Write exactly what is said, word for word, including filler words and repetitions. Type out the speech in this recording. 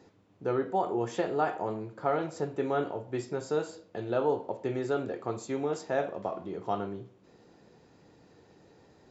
the report will shed light on current sentiment of businesses and level of optimism that consumers have about the economy